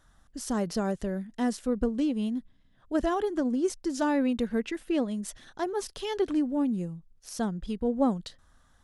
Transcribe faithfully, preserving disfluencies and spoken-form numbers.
Besides, Arthur, as for believing, without in the least desiring to hurt your feelings, I must candidly warn you, some people won't.